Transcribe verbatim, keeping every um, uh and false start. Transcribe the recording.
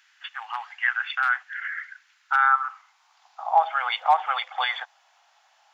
still hold together. So um, I was really, I was really pleased.